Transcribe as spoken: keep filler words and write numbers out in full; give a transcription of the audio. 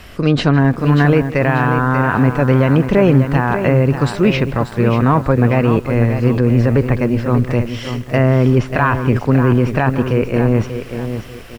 Comincia una, con una lettera a metà degli anni trenta, eh, ricostruisce proprio, no? Poi magari eh, vedo Elisabetta che ha di fronte eh, gli estratti, alcuni degli estratti che eh,